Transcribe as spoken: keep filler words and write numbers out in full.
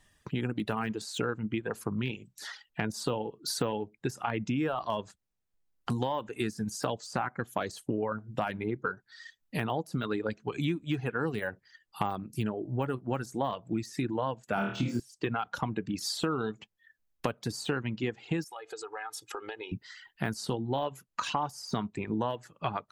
you're going to be dying to serve and be there for me. And so, so this idea of love is in self-sacrifice for thy neighbor. And ultimately, like what you, you hit earlier, um, you know, what, what is love? We see love that Jesus did not come to be served, but to serve and give his life as a ransom for many. And so love costs something. Love uh,